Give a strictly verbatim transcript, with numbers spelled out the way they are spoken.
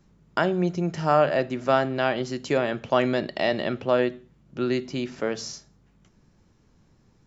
I'm meeting Tal at Devan Nair Institute of Employment and Employability first